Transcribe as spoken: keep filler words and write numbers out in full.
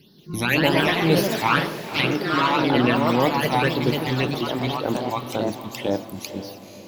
Seine Herkulesgrab-Denkmal an der Nordseite befindet sich nicht am Ort seines Begräbnisses.